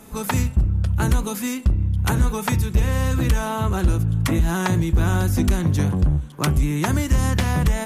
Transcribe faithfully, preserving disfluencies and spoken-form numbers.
Go fit, I no go fit, I no go fit today without my love. Behind me, pass the ganja. What the yummy da da da.